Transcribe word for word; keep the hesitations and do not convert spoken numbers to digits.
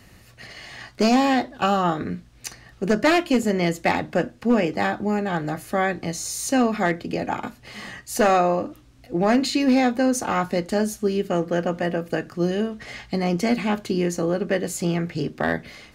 That, um, well, the back isn't as bad, but boy, that one on the front is so hard to get off. So once you have those off, it does leave a little bit of the glue, and I did have to use a little bit of sandpaper